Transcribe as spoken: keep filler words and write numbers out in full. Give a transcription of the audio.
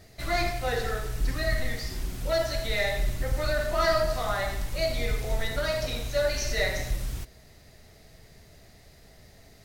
Great pleasure to introduce once again, and for their final time in uniform in nineteen seventy-six,